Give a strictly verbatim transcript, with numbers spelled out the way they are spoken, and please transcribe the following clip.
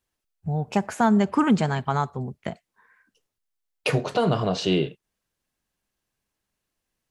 お客さんで来るんじゃないかなと思って。極端な話、